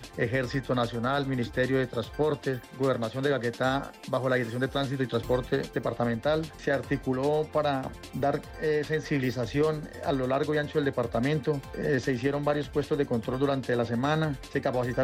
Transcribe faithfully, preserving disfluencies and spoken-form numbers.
Ejército Nacional, Ministerio de Transporte, Gobernación de Caquetá, bajo la Dirección de Tránsito y Transporte Departamental. Se articuló para dar eh, sensibilización a lo largo y ancho del departamento. Eh, se hicieron varios puestos de control durante la semana, se capacitaron